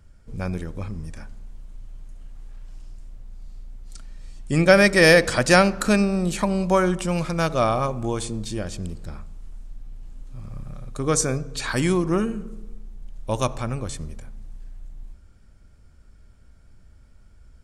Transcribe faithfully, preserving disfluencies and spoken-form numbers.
나누려고 합니다. 인간에게 가장 큰 형벌 중 하나가 무엇인지 아십니까? 그것은 자유를 억압하는 것입니다.